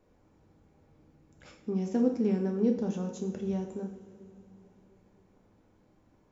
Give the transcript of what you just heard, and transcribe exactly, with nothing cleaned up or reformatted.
меня зовут лена мне тоже очень приятно